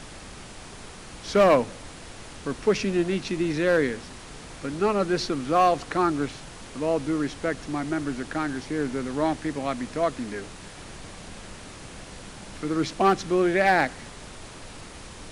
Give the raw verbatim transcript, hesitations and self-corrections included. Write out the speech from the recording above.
So, we're pushing in each of these areas. But none of this absolves Congress, with all due respect to my members of Congress here, they're the wrong people I'd be talking to, for the responsibility to act.